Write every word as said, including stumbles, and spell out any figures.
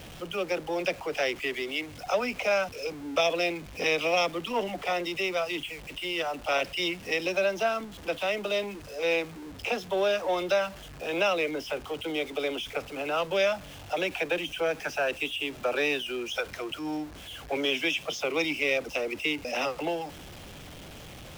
بردووە گەر بۆندە کۆتایی پێبینین ئەوەی کە با بڵێن ڕابردووە هەموو کاندیدەی یەکێتی یان پارتی لە دەرەنجام دەتوانین بڵێن کەس بەوەی ئەوەندە ناڵێ من سەرکەوتم یەک بڵێ مشکەتم هێنا بۆیە ئەمەی کە دەری چووە کەسایەتێکی بەڕێز و سەرکەوتوو و مێژوێکی پرسەروەری هەیە بە تایبەتی هەموو